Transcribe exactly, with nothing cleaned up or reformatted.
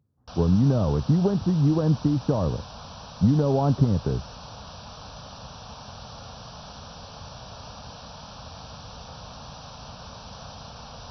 Well, you know, if you went to U N C Charlotte, you know on campus,